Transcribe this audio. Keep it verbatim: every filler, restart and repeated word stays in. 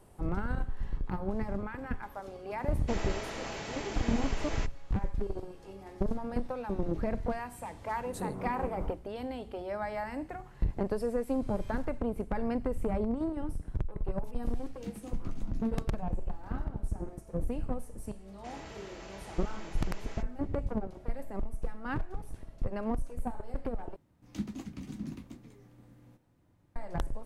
mamá, a una hermana, a familiares, porque esto ayuda mucho a que en algún momento la mujer pueda sacar esa sí. carga que tiene y que lleva ahí adentro. Entonces es importante, principalmente si hay niños, porque obviamente eso lo trasladamos a nuestros hijos si no eh, nos amamos. Principalmente como mujeres tenemos que amarnos, tenemos que saber que valemos de las cosas